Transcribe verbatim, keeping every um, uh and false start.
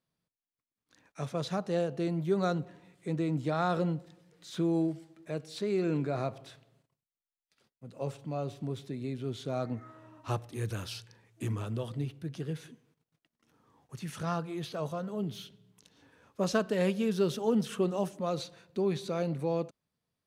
Ach, was hat er den Jüngern in den Jahren zu erzählen gehabt? Und oftmals musste Jesus sagen, habt ihr das immer noch nicht begriffen? Und die Frage ist auch an uns. Was hat der Herr Jesus uns schon oftmals durch sein Wort